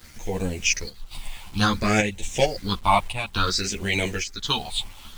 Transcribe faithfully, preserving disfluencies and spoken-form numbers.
quarter inch tool. Now by default what Bobcat does is it renumbers the tools.